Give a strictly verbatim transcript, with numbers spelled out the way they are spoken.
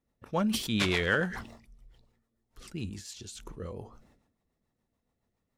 One here. Please just grow.